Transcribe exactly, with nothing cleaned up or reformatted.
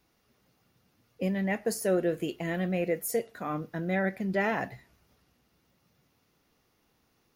In an episode of the animated sitcom American Dad!